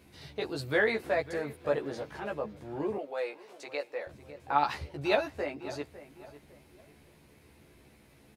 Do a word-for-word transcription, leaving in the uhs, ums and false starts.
It was very effective, but it was a kind of a brutal way to get there. Uh, the other thing is if